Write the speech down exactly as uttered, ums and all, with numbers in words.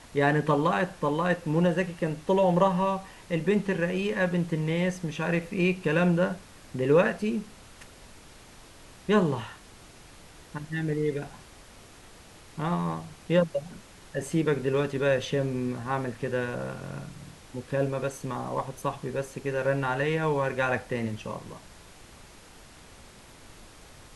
يعني طلعت طلعت منى زكي كانت طول عمرها البنت الرقيقة بنت الناس مش عارف ايه الكلام ده. دلوقتي يلا هنعمل ايه بقى؟ اه يلا. اسيبك دلوقتي بقى يا هشام، هعمل كده مكالمة بس مع واحد صاحبي بس كده رن عليا، وهرجع لك تاني ان شاء الله.